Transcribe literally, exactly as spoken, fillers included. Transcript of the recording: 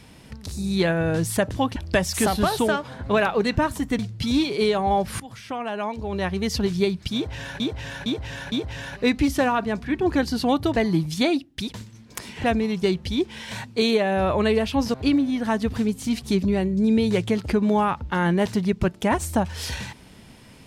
qui euh, ça proclame parce que Sympa, ce sont ça. Voilà, au départ c'était les V I P et en fourchant la langue on est arrivé sur les V I P et puis ça leur a bien plu donc elles se sont auto-appelées les V I P. Les V I P et euh, on a eu la chance d'Émilie de Radio Primitive qui est venue animer il y a quelques mois un atelier podcast.